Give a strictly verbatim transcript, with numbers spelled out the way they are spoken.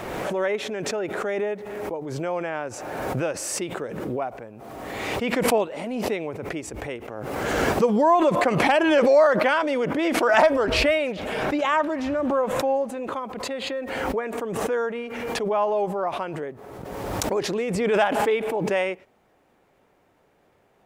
exploration until he created what was known as the secret weapon. He could fold anything with a piece of paper. The world of competitive origami would be forever changed. The average number of folds in competition went from thirty to well over one hundred, which leads you to that fateful day